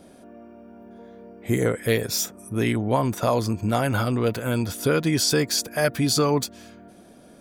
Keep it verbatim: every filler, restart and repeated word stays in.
Here is the one thousand nine hundred thirty-sixth episode